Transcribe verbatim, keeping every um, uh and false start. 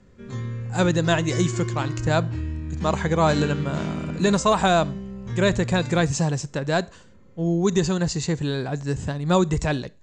ابدا ما عندي اي فكره عن الكتاب، قلت ما راح اقراه الا لما لانه صراحه قريته كانت قرايته سهله ست اعداد، وودي اسوي نفس الشيء في العدد الثاني، ما ودي اتعلق